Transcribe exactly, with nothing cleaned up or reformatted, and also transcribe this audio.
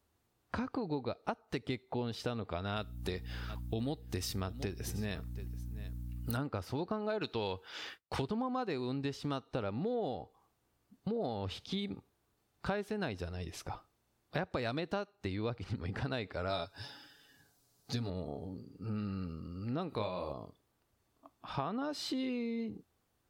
覚悟があって結婚したのかなって思ってしまってですね。なんかそう考えると、子供まで産んでしまったらもう、もう引き返せないじゃないですか。やっぱやめたっていうわけにもいかないから、でも、うーん、なんか、話